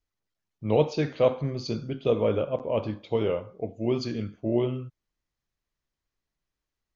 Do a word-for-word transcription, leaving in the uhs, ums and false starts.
Nordseekrabben sind mittlerweile abartig teuer, obwohl sie in Polen